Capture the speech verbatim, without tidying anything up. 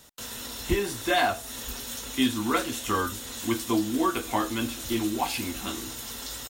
His death is registered with the War Department in Washington.